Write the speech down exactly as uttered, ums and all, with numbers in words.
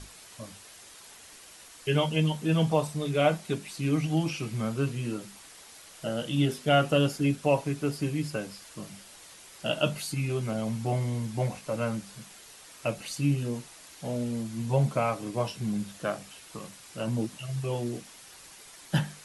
Pronto. Eu não, eu não, eu não posso negar que aprecio os luxos, não é, da vida. Ah, e esse cara estar a ser hipócrita se eu dissesse. Pronto. Ah, aprecio, não é, um bom, bom restaurante, aprecio um bom carro, eu gosto muito de carros. Pronto. É o meu, é o meu-